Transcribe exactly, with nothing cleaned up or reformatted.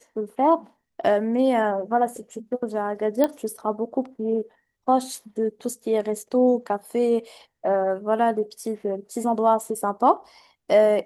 peux le faire. Euh, mais euh, voilà, si tu loges à Agadir, tu seras beaucoup plus proche de tout ce qui est resto, café, euh, voilà, les petits, les petits endroits assez sympas. Euh,